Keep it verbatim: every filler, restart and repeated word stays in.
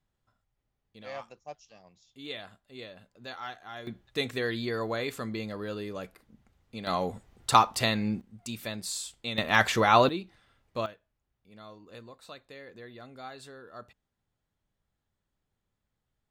You know, they have the touchdowns. Yeah, yeah. I, I think they're a year away from being a really, like, you know, top ten defense in actuality. But, you know, it looks like their their young guys are, are